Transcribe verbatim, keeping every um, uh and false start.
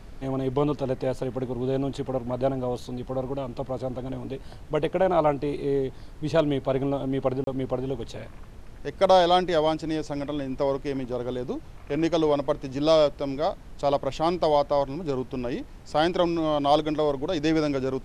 ఏమైనా ఇబ్బందులు తలెత్తే సార్ ఇప్పటికి ఉదయం నుంచి ఇప్పటివరకు మధ్యాహ్నంగా వస్తుంది, ఇప్పటివరకు కూడా అంత ప్రశాంతంగానే ఉంది. బట్ ఎక్కడైనా అలాంటి విషయాలు మీ పరిగణలో మీ పరిధిలో మీ పరిధిలోకి వచ్చాయి? ఎక్కడ ఎలాంటి అవాంఛనీయ సంఘటనలు ఇంతవరకు ఏమీ జరగలేదు. ఎన్నికలు వనపర్తి జిల్లా వ్యాప్తంగా చాలా ప్రశాంత వాతావరణం జరుగుతున్నాయి. సాయంత్రం నాలుగు గంటల వరకు కూడా ఇదే విధంగా జరుగుతుంది.